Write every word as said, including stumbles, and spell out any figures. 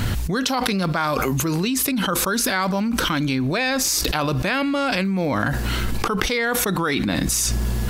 We're talking about releasing her first album, Kanye West, Alabama, and more. Prepare for greatness.